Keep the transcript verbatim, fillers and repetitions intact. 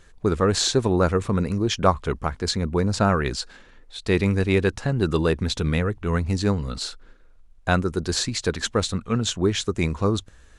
with a very civil letter from an English doctor practicing at Buenos Aires, stating that he had attended the late Mister Merrick during his illness, and that the deceased had expressed an earnest wish that the enclosed